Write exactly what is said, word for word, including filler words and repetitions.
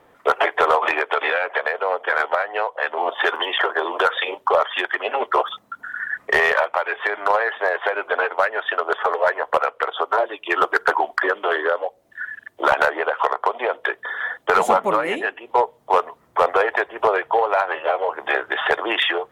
respecto a la obligatoriedad de tener o no tener baño en un servicio que dura cinco a siete minutos. Eh, al parecer no es necesario tener baños, sino que solo baños para el personal, y que es lo que está cumpliendo, digamos, las navieras correspondientes. Pero cuando hay este tipo, cuando, cuando hay este tipo de colas, digamos, de, de servicio,